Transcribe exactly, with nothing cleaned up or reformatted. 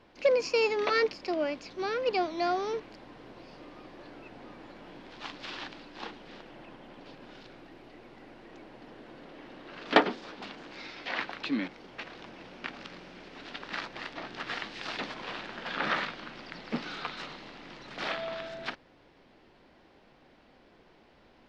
I'm gonna say the monster words. Mom, we don't know them. Come here.